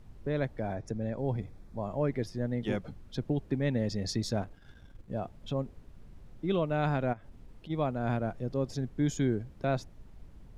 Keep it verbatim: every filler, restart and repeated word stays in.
pelkää, että se menee ohi, vaan oikeasti siinä niin kuin se putti menee siihen sisään. Ja se on ilo nähdä, kiva nähdä ja toivottavasti pysyy tästä